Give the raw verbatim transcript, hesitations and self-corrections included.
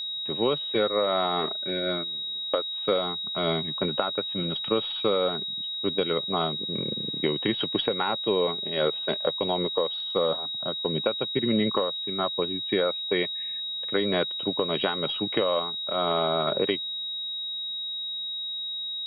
aktyvus ir pats kandidatas į ministrus dideliu, na, jau trys su pusė metų ekonomikos komiteto pirmininko Seime pozicijas, tai tikrai neatitrūko nuo žemės ūkio reik